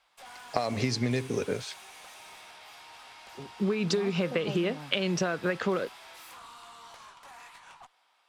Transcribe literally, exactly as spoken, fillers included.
Um, he's manipulative. We do have that here, and uh, they call it